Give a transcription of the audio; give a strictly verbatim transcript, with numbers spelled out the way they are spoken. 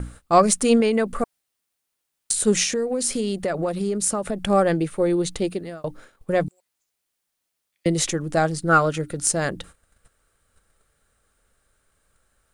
Augustine made no progress. So sure was he that what he himself had taught him before he was taken ill would have ministered without his knowledge or consent.